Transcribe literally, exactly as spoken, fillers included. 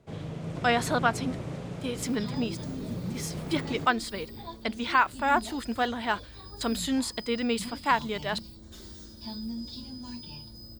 Og jeg sad bare og tænkte, det er simpelthen det mest, det er virkelig åndssvagt, at vi har fyrre tusind forældre her, som synes, at det er det mest forfærdelige af deres